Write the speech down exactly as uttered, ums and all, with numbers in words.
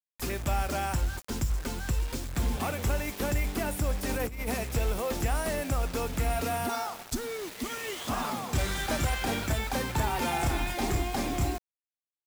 बारह और खड़ी खड़ी क्या सोच रही है, चल हो जाए नौ दो ग्यारह।